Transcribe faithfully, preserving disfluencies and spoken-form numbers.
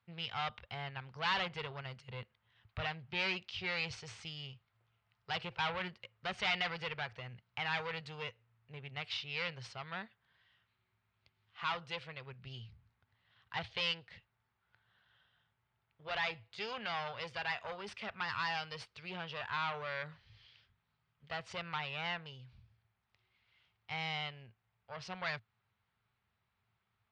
me up, and I'm glad I did it when I did it. But I'm very curious to see, like, if I were to, let's say I never did it back then, and I were to do it maybe next year in the summer, how different it would be. I think what I do know is that I always kept my eye on this three hundred hour that's in Miami and or somewhere.